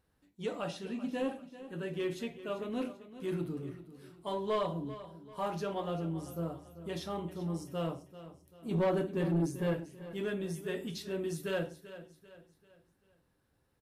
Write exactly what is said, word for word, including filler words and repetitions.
Ya aşırı gider ya da gevşek davranır, geri durur. Allah'ım harcamalarımızda, yaşantımızda, ibadetlerimizde, yememizde, içmemizde,